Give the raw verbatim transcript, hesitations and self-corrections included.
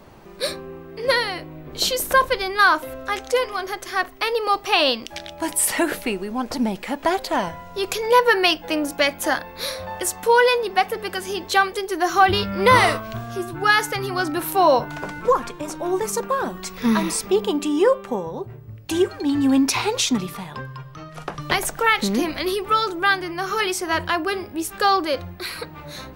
No, she's suffered enough. I don't want her to have any more pain. But Sophie, we want to make her better. You can never make things better. Is Paul any better because he jumped into the holly? No, he's worse than he was before. What is all this about? I'm speaking to you, Paul. Do you mean you intentionally fell? I scratched hmm? him and he rolled round in the holly so that I wouldn't be scolded.